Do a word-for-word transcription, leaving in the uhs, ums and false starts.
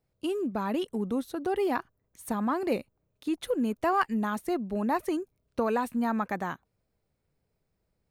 ᱤᱧ ᱵᱟᱹᱲᱤᱡ ᱩᱫᱩᱜᱥᱚᱫᱚᱨ ᱨᱮᱭᱟᱜ ᱥᱟᱢᱟᱝ ᱨᱮ ᱠᱤᱪᱷᱩ ᱱᱮᱛᱟᱣᱟᱜ ᱱᱟᱥᱮ ᱵᱳᱱᱟᱥ ᱤᱧ ᱛᱚᱞᱟᱥ ᱧᱟᱢ ᱟᱠᱟᱫᱟ ᱾